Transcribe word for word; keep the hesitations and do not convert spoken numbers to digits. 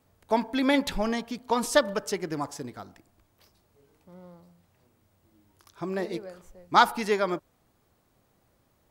Complement होने की concept बच्चे के दिमाग से निकाल दी। हमने एक, माफ कीजिएगा मैं